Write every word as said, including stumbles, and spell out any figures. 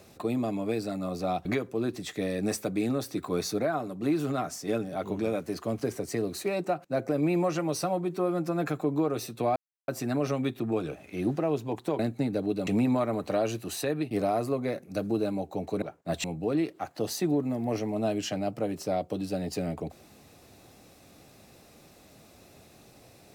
koji imamo vezano za geopolitičke nestabilnosti koje su realno blizu nas, jel? Ako gledate iz konteksta cijelog svijeta, dakle mi možemo samo biti u eventualno nekakvoj goroj situaciji, ne možemo biti u boljoj. I upravo zbog toga da budemo, mi moramo tražiti u sebi i razloge da budemo konkurentni. Znači bolji, a to sigurno možemo najviše napraviti sa podizanjem cijene konkurencije.